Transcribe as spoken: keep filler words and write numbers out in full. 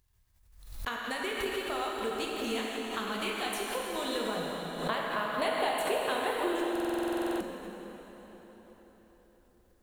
আপনাদের থেকে পাওয়া প্রতিক্রিয়া আমাদের কাছে খুব মূল্যবান, আর আপনার কাছে আমরা